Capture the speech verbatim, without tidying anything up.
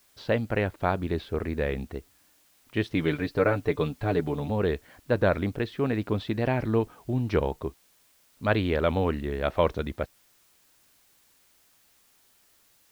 sempre affabile e sorridente. Gestiva il ristorante con tale buon umore da dar l'impressione di considerarlo un gioco. Maria, la moglie, a forza di